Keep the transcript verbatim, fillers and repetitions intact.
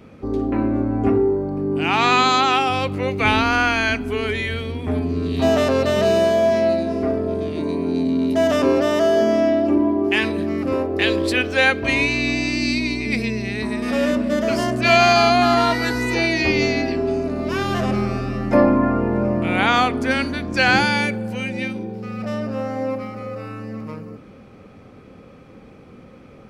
I'll provide for you. And, and should there be a stormy sea, I'll turn the tide for you.